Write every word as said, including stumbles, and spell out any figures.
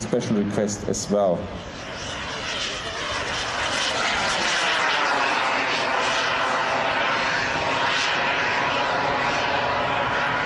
special request as well.